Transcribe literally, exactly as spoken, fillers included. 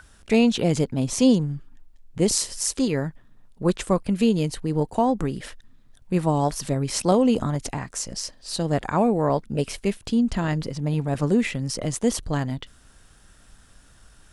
Strange as it may seem, this sphere, which for convenience we will call brief, revolves very slowly on its axis, so that our world makes fifteen times as many revolutions as this planet.